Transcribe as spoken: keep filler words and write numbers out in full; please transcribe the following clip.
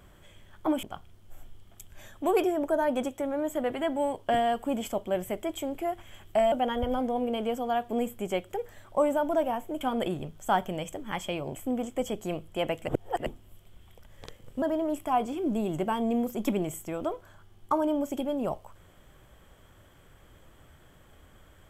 Ama şurada. Bu videoyu bu kadar geciktirmemin sebebi de bu e, Quidditch topları seti. Çünkü e, ben annemden doğum günü hediyesi olarak bunu isteyecektim. O yüzden bu da gelsin. Şu anda iyiyim. Sakinleştim. Her şey yolunda. İkisini birlikte çekeyim diye bekledim. Bu benim ilk tercihim değildi. Ben Nimbus iki bin istiyordum. Ama Nimbus iki bin yok.